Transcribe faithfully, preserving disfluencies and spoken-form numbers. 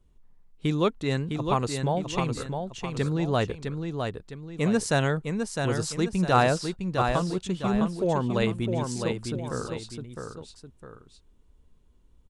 He looked in he upon looked a small chamber, small chamber dimly lighted. Dimly lighted. In the center, in the center was a sleeping dais, sleeping dais upon which a human form lay beneath silks and furs.